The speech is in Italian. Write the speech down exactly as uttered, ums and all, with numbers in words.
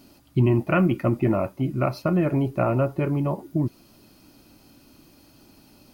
In entrambi i campionati la Salernitana terminò ultima.